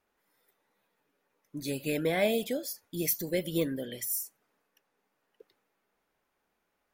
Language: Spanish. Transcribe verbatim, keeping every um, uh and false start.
Lleguéme a ellos y estuve viéndoles.